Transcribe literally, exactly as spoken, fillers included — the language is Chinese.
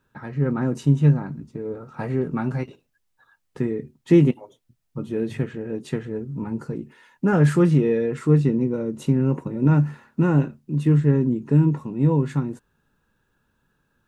还是蛮有亲切感的，就还是蛮开心。对，这一点我我觉得确实确实蛮可以。那说起说起那个亲人和朋友，那那就是你跟朋友上一次。